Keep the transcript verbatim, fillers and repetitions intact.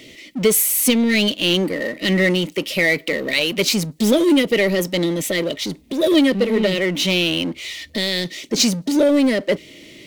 this simmering anger underneath the character, right? That she's blowing up at her husband on the sidewalk. She's blowing up mm. at her daughter, Jane. Uh, that she's blowing up at